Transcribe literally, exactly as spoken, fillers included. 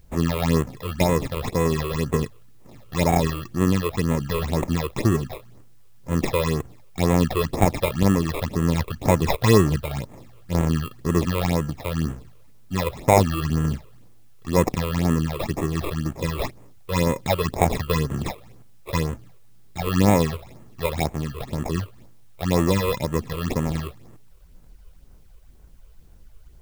advice I say a little bit that I remember things I did like as a kid. And so I wanted to attach that memory to something that I could tell the story about. And it is now become more foggy than what's going on in that situation because there are other possibilities. So I know what happened in this country. I'm aware of the things and I'm